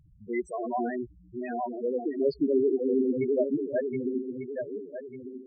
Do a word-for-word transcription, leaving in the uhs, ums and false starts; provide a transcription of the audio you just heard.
It's online now. Most people